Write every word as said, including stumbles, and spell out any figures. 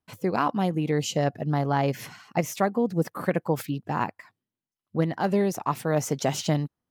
Throughout my leadership and my life, I've struggled with critical feedback. When others offer a suggestion,